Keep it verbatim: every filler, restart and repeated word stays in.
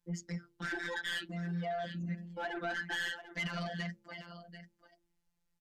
Pero después, pero después.